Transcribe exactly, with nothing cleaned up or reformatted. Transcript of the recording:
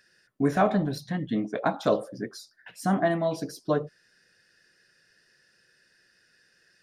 Without understanding the actual physics, some animals exploit